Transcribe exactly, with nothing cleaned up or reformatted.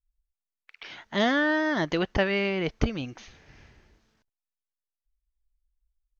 Ah, ¿te gusta ver streamings?